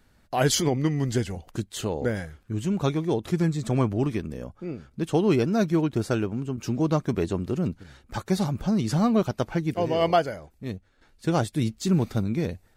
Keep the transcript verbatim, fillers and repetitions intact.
알 수는 없는 문제죠. 그쵸. 네. 요즘 가격이 어떻게 되는지 정말 모르겠네요. 음. 근데 저도 옛날 기억을 되살려보면 좀 중고등학교 매점들은 음. 밖에서 안 파는 이상한 걸 갖다 팔기도 어, 해요. 맞아요. 예. 제가 아직도 잊지를 못하는 게